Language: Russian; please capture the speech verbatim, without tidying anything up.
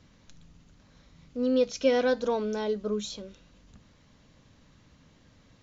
немецкий аэродром на эльбрусе